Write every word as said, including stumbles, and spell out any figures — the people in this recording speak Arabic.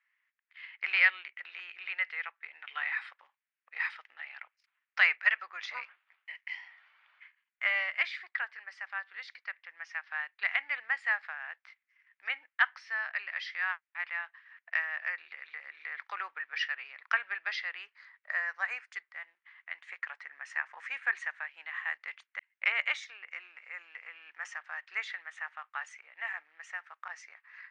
اللي اللي اللي ندعي ربي إن الله يحفظه ويحفظنا يا رب. طيب أنا بقول شيء. إيش فكرة المسافات وليش كتبت المسافات؟ لأن المسافات من أقسى الأشياء على القلوب البشرية. القلب البشري ضعيف جدا عند فكرة المسافة، وفي فلسفة هنا حادة جدا. إيش المسافات؟ ليش المسافة قاسية؟ نعم المسافة قاسية